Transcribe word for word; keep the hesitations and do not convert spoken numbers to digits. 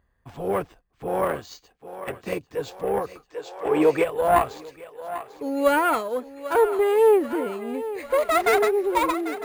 Fourth forest, and take this fork, or you'll get lost. Wow, amazing!